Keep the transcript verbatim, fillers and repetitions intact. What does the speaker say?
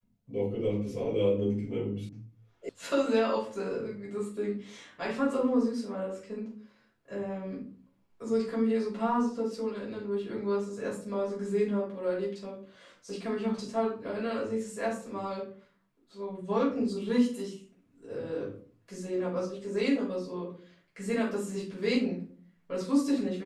Und auch gedacht, dass alle anderen Kinder müssen. Das war sehr oft äh, irgendwie das Ding. Aber ich fand es auch immer süß, wenn man als Kind. Ähm, also ich kann mich an so ein paar Situationen erinnern, wo ich irgendwas das erste Mal so gesehen habe oder erlebt habe. Also ich kann mich auch total erinnern, als ich das erste Mal so Wolken so richtig äh, gesehen habe. Also nicht gesehen, aber so gesehen habe, dass sie sich bewegen. Weil das wusste ich nicht.